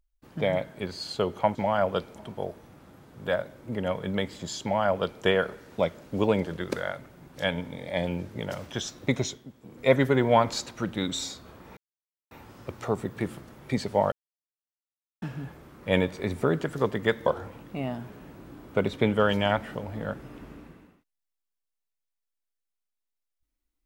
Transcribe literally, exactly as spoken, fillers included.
that is so comfortable that, you know, it makes you smile that they're like willing to do that. And, and, you know, just because everybody wants to produce a perfect piece of art. Mm-hmm. And it's, it's very difficult to get there. Yeah. But it's been very natural here.